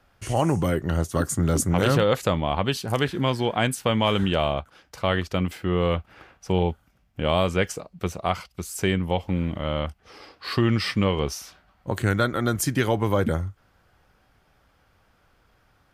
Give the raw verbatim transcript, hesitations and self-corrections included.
Pornobalken hast wachsen lassen. Habe ne? ich ja öfter mal. Habe ich, hab ich immer so ein, zwei Mal im Jahr. Trage ich dann für so ja sechs bis acht bis zehn Wochen äh, schön Schnörres. Okay, und dann, und dann zieht die Raupe weiter.